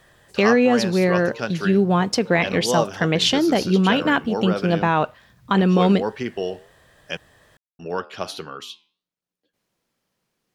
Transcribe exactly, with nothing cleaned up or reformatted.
areas where you want to grant yourself permission that you might not be thinking about on a moment. More people and more customers.